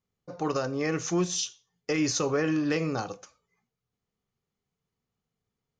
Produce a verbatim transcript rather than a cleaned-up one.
Por Daniel Fuchs e Isobel Lennart.